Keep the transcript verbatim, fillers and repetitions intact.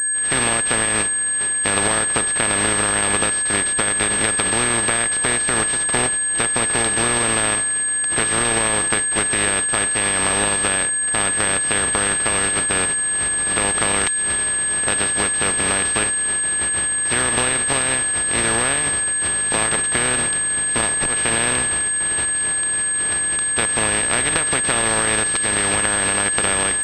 too much. I mean, you know, the wire clip's kind of moving around, but that's to be expected. You got the blue backspacer, which is cool. Definitely cool blue, and uh, goes real well with the with the uh, titanium. I love that contrast there, brighter colors with the dull colors. That just whips open nicely. Zero blade play, either way. Lockup's good. Not pushing in. Definitely, I can definitely tell already this is going to be a winner and a knife that I like.